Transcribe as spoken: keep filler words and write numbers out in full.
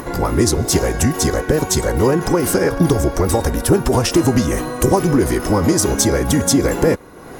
point maison tiret du tiret père tiret noël point f r ou dans vos points de vente habituels pour acheter vos billets. w w w point maison tiret du tiret père